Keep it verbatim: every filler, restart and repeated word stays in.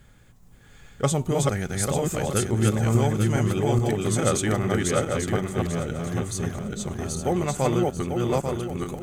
Jag som pratar heter heter Alfred och vill ni ha något med mig långt till så här så gör ni nöjs här så gör ni nöjs här som bomberna faller upp under lappet.